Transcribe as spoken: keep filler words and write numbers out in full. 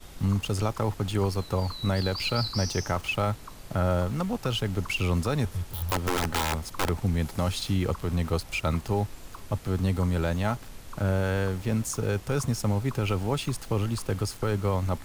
Przez lata uchodziło za to najlepsze, najciekawsze, no bo też jakby przyrządzenie tej postawy wymaga sporych umiejętności, odpowiedniego sprzętu, odpowiedniego mielenia, więc to jest niesamowite, że Włosi stworzyli z tego swojego